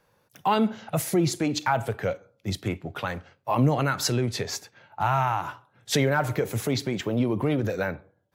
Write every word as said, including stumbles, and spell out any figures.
I'm a free speech advocate, these people claim, but I'm not an absolutist. Ah, so you're an advocate for free speech when you agree with it then?